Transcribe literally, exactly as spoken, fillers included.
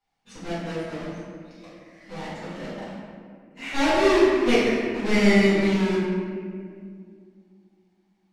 Yeah, I totally get that. How do you pick when you